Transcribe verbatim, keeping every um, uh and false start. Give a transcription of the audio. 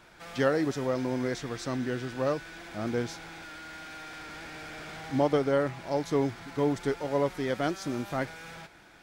Jerry was a well-known racer for some years as well, and his mother there also goes to all of the events, and in fact